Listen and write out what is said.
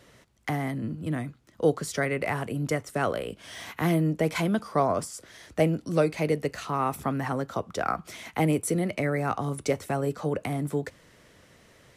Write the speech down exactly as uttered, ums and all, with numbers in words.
and, you know, orchestrated out in Death Valley. And they came across, they located the car from the helicopter, and it's in an area of Death Valley called Anvil.